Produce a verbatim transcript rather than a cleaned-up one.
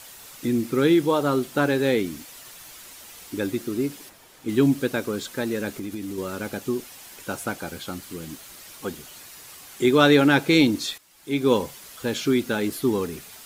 Introibo ad altare dei. Gelditu dit, ilunpetako eskailerak iribildua harakatu, eta zakar esan zuen. Oio. Igo adionak intx, igo, jesuita izu hori.